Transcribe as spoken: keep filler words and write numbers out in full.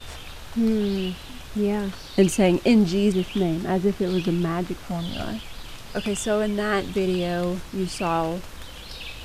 Hmm, yeah. And saying, in Jesus' name, as if it was a magic formula. Okay, so in that video, you saw